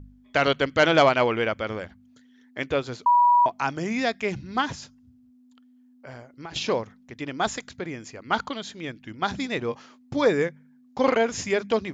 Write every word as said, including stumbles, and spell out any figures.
tarde o temprano la van a volver a perder. Entonces, a medida que es más uh, mayor, que tiene más experiencia, más conocimiento y más dinero, puede correr ciertos niveles